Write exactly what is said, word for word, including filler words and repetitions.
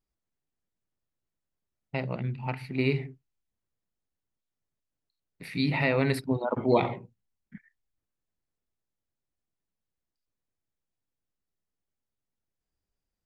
حيوان بحرف ليه. في حيوان اسمه يربوع.